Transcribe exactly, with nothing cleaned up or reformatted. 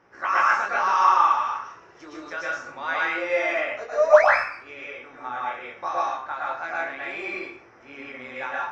Rasada, just smile. ये तुम्हारे पाप का घर नहीं, ये मेरा